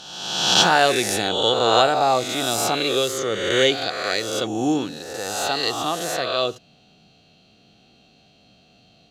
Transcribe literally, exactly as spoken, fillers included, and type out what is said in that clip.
child example, but what about, you know, somebody goes through a breakup, right? It's a wound. It's, some, it's not just like, oh,